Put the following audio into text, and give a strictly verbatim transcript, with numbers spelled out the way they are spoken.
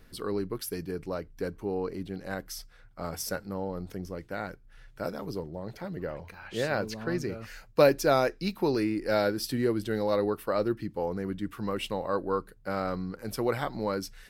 Those early books they did, like Deadpool, Agent X, uh, Sentinel, and things like that. That that was a long time ago. Oh my gosh, yeah, so it's crazy. Ago. But uh, equally, uh, the studio was doing a lot of work for other people, and they would do promotional artwork. Um, and so what happened was